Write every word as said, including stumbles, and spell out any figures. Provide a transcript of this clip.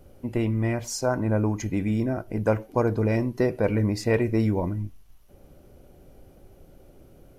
immersa nella luce divina e dal cuore dolente per le miserie degli uomini.